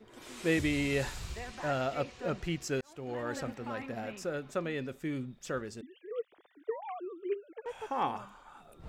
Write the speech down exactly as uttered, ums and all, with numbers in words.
maybe uh, a, a pizza store or something like that. So somebody in the food service. Huh.